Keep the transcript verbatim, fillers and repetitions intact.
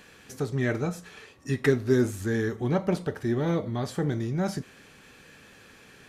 estas mierdas y que desde una perspectiva más femenina